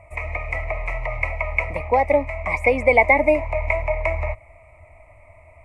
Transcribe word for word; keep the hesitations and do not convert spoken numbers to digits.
De cuatro a seis de la tarde,